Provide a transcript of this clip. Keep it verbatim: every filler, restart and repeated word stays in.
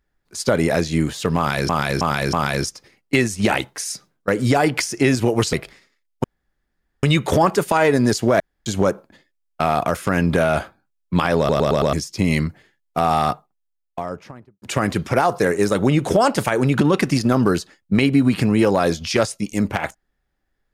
study, as you surmised, is yikes, right? Yikes is what we're like. When you quantify it in this way, which is what uh, our friend uh, Mila, his team, uh, are trying to trying to put out there, is like when you quantify it, when you can look at these numbers, maybe we can realize just the impact